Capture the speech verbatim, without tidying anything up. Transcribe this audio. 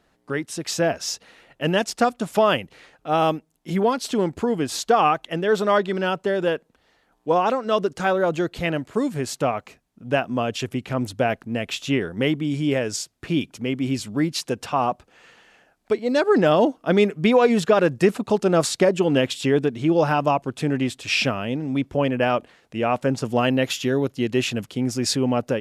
great success. And that's tough to find. Um, he wants to improve his stock, and there's an argument out there that, well, I don't know that Tyler Allgeier can improve his stock that much if he comes back next year. Maybe he has peaked. Maybe he's reached the top. But you never know. I mean, B Y U's got a difficult enough schedule next year that he will have opportunities to shine. And we pointed out the offensive line next year with the addition of Kingsley